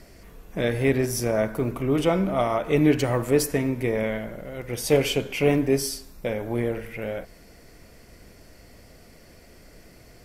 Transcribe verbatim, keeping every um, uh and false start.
Uh, here is a conclusion. Uh, energy harvesting uh, research trends uh, were uh,